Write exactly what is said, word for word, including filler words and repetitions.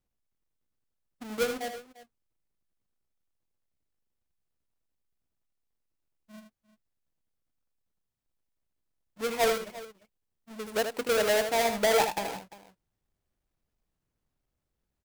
Bener. دي حقيقة بالظبط كده، اللي هو فعلا ده لأ.